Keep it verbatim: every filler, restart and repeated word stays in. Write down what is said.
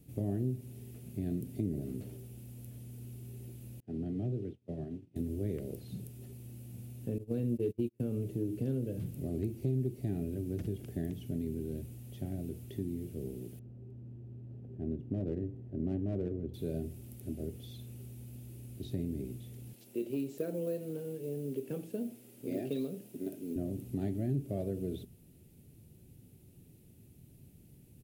born in England, and my mother was born in Wales. And when did he come to Canada? Well, he came to Canada with his parents when he was a child of two years old. And his mother, and my mother was uh, about the same age. Did he settle in uh, in Tecumseh when yes. he came out? No, no, my grandfather was